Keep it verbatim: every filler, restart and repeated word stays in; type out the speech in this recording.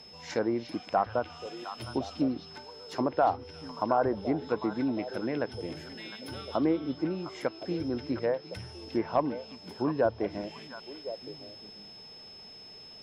शरीर की ताकत, उसकी क्षमता हमारे दिन प्रतिदिन निखरने लगते हैं। हमें इतनी शक्ति मिलती है कि हम भूल जाते हैं